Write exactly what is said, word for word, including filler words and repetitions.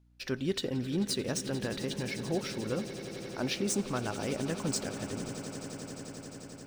studierte in Wien zuerst an der Technischen Hochschule, anschließend Malerei an der Kunstakademie.